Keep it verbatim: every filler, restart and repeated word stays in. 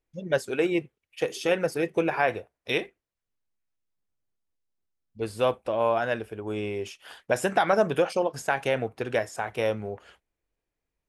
مسؤوليه، شا- شايل مسؤوليه كل حاجه ايه. بالظبط اه، انا اللي في الويش. بس انت عامه بتروح شغلك الساعه كام وبترجع الساعه كام و...